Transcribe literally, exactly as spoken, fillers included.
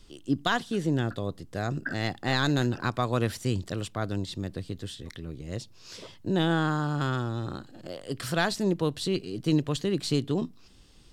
υπάρχει η δυνατότητα, ε, αν απαγορευτεί τέλος πάντων η συμμετοχή τους στις εκλογές, να εκφράσει την, υποψή, την υποστήριξή του